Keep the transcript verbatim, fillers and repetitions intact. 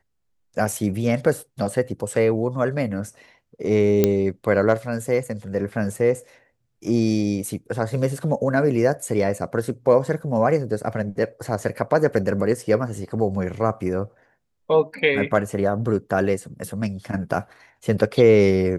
así bien, pues no sé, tipo C uno al menos, eh, poder hablar francés, entender el francés. Y si, o sea, si me dices como una habilidad sería esa, pero si puedo hacer como varias, entonces aprender, o sea, ser capaz de aprender varios idiomas así como muy rápido, Ok, me parecería brutal eso, eso me encanta. Siento que